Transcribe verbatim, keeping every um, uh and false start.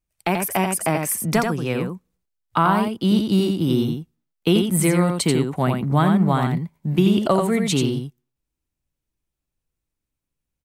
X X X W I E E E eight oh two point one one B over G